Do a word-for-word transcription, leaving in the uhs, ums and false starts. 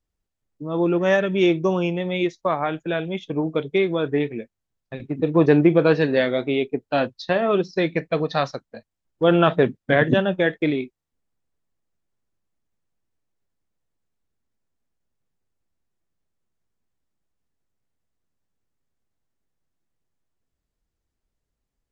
तो मैं बोलूंगा यार अभी एक दो महीने में ही इसको हाल फिलहाल में शुरू करके एक बार देख ले, ताकि तेरे को जल्दी पता चल जाएगा कि ये कितना अच्छा है और इससे कितना कुछ आ सकता है। वरना फिर बैठ जाना कैट के लिए।